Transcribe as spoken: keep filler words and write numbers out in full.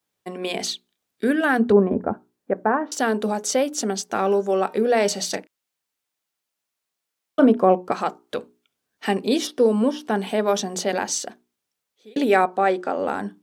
mies, yllään tunika ja päässään tuhatseitsemänsataaluvulla yleisessä kolmikolkkahattu. Hän istuu mustan hevosen selässä, hiljaa paikallaan,